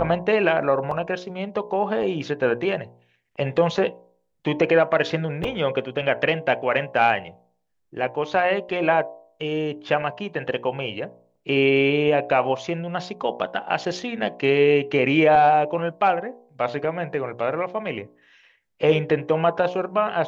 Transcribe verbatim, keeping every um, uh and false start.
automáticamente la, la hormona de crecimiento coge y se te detiene. Entonces, tú te quedas pareciendo un niño, aunque tú tengas treinta cuarenta años. La cosa es que la eh, chamaquita, entre comillas, eh, acabó siendo una psicópata asesina que quería con el padre, básicamente con el padre de la familia, e intentó matar a su hermana,